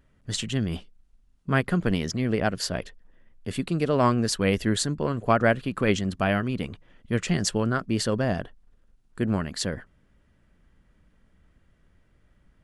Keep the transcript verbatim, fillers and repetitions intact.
Mister Jimmy, my company is nearly out of sight. If you can get along this way through simple and quadratic equations by our meeting, your chance will not be so bad. Good morning, sir.